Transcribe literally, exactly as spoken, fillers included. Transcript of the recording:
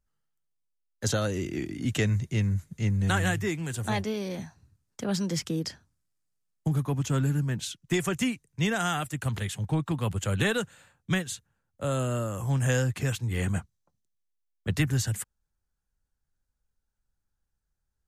Altså øh, igen en... en øh... Nej, nej, det er ikke en metafor. Nej, det, det var sådan, det skete. Hun kan gå på toilettet, mens... Det er fordi, Nina har haft et kompleks. Hun kunne ikke gå på toilettet, mens øh, hun havde kæresten hjemme. Men det er blevet sat...